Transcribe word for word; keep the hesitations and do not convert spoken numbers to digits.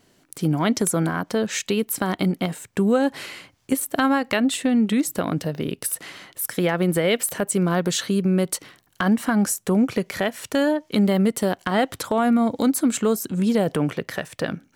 Die neunte Sonate steht zwar in F-Dur, ist aber ganz schön düster unterwegs. Scriabin selbst hat sie mal beschrieben mit anfangs dunkle Kräfte, in der Mitte Albträume und zum Schluss wieder dunkle Kräfte.